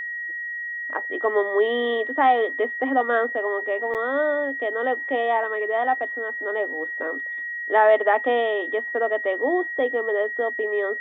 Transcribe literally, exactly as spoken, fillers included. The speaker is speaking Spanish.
así como muy, tú sabes, de este romance, como que como ah, que no le, que a la mayoría de las personas no le gustan. La verdad que yo espero que te guste y que me des tu opinión